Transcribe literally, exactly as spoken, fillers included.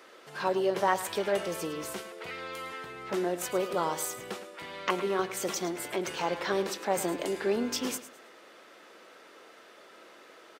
cardiovascular disease, promotes weight loss, antioxidants and catechins present in green tea.